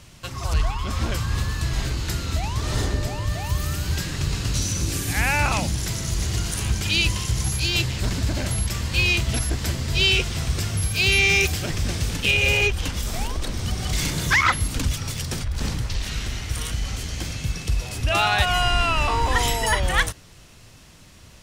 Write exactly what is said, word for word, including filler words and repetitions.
That's fine. Ow! Eek! Eek! Eek! Eek! Eek! Eek! Ah! No!